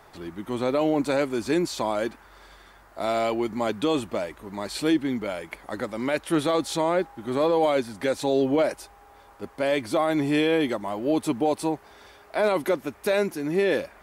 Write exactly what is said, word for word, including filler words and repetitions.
Because I don't want to have this inside uh, with my dust bag, with my sleeping bag. I got the mattress outside because otherwise it gets all wet. The bags are in here, you got my water bottle, and I've got the tent in here.